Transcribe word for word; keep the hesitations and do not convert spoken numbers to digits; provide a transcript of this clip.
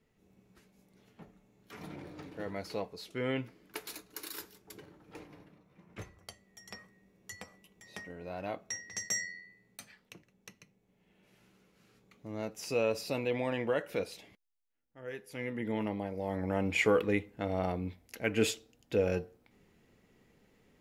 Grab myself a spoon. Stir that up. And that's uh, Sunday morning breakfast. Alright, so I'm going to be going on my long run shortly. Um, I just uh,